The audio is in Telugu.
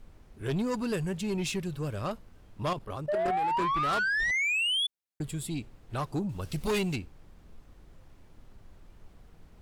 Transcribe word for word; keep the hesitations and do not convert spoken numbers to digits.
రెన్యూవబుల్ ఎనర్జీ ఇనిషియేటివ్ ద్వారా మా ప్రాంతంలో నెలకొల్పిన చూసి నాకు మతిపోయింది.